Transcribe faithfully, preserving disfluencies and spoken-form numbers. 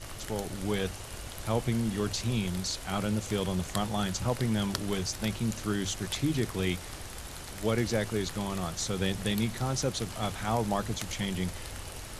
with helping your teams out in the field on the front lines, helping them with thinking through strategically what exactly is going on. So they, they need concepts of, of how markets are changing.